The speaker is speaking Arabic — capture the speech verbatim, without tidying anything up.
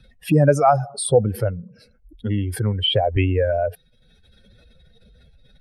فيها نزعة صوب الفن، الفنون الشعبية.